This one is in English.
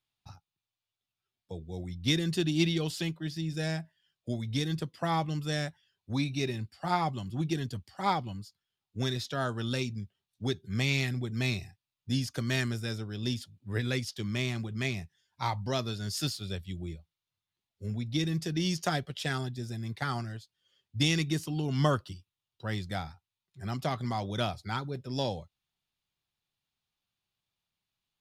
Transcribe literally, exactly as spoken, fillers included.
But where we get into the idiosyncrasies at, where we get into problems at, we get in problems. We get into problems when it started relating with man with man. These commandments as it relates, relates to man with man, our brothers and sisters, if you will. When we get into these type of challenges and encounters, then it gets a little murky, praise God. And I'm talking about with us, not with the Lord.